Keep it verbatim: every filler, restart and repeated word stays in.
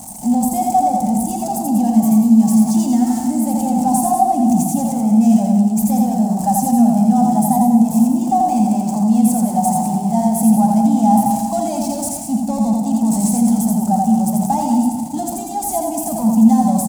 Los cerca de trescientos millones de niños en China, desde que el pasado veintisiete de enero el Ministerio de Educación ordenó aplazar indefinidamente el comienzo de las actividades en guarderías, colegios y todo tipo de centros educativos del país, los niños se han visto confinados